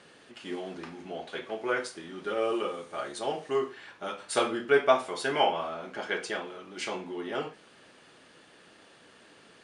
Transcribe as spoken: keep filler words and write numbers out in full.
et qui ont des mouvements très complexes, des yodels euh, par exemple, euh, ça ne lui plaît pas forcément à un carrétien, le, le chant gruyien.